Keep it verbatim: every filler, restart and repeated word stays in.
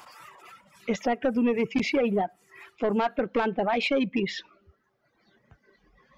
Es tracta d'un edifici aïllat, format per planta baixa i pis.